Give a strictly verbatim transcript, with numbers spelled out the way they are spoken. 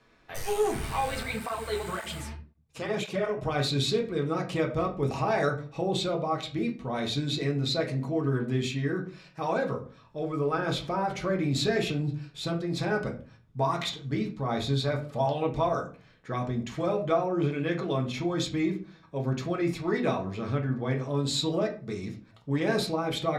Always read final label directions. Cash cattle prices simply have not kept up with higher wholesale box beef prices in the second quarter of this year. However, over the last five trading sessions, something's happened. Boxed beef prices have fallen apart, dropping twelve dollars and a nickel on choice beef, over twenty-three dollars a hundredweight on select beef. We asked livestock